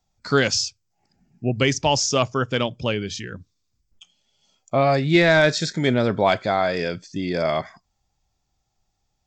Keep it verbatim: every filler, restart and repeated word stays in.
Chris, will baseball suffer if they don't play this year? Uh, yeah, it's just going to be another black eye of the uh,